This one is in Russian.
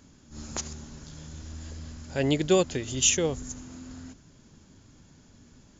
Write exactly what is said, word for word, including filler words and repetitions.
анекдоты еще